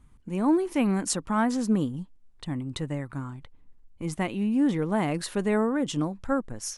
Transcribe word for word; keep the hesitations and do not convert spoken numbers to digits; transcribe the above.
The only thing that surprises me," turning to their guide, "is that you use your legs for their original purpose."